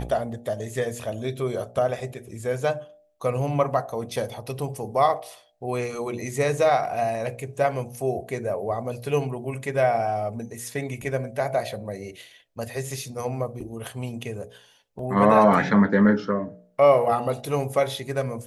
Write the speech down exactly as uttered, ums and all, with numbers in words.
عند بتاع الازاز، خليته يقطع لي حته ازازه. كانوا هم اربع كاوتشات حطيتهم فوق بعض، و- والازازه آه، ركبتها من فوق كده، وعملت لهم رجول كده من الاسفنج كده من تحت، عشان ما ي... ما تحسش ان هم بيبقوا رخمين كده. اه، وبدات عشان ما تعملش اه اه وعملت لهم فرش كده من